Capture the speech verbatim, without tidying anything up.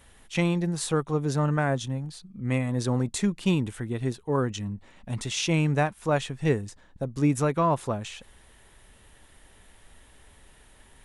Chained in the circle of his own imaginings, man is only too keen to forget his origin and to shame that flesh of his that bleeds like all flesh,